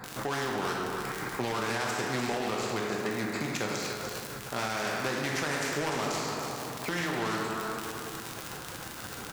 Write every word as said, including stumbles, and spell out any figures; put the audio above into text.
for your word, Lord, and ask that you mold us with it, that you teach us, uh, that you transform us through your word.